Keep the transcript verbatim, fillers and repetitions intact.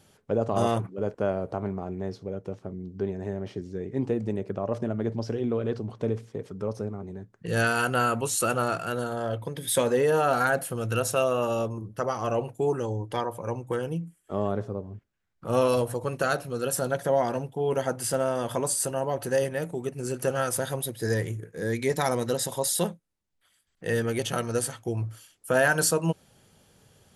بدات اعرفهم، اه. بدات اتعامل مع الناس، وبدات افهم الدنيا هنا ماشيه ازاي. انت ايه الدنيا كده؟ عرفني لما جيت مصر ايه اللي هو لقيته مختلف في في الدراسه هنا عن هناك. يا انا بص، انا انا كنت في السعوديه قاعد في مدرسه تبع ارامكو، لو تعرف ارامكو يعني. اه عارفها طبعا. اه، فكنت قاعد في مدرسه هناك تبع ارامكو لحد سنه، خلصت سنه رابعه ابتدائي هناك، وجيت نزلت انا سنه خمسه ابتدائي. آه، جيت على مدرسه خاصه. آه، ما جيتش على مدرسه حكومه. فيعني صدمه.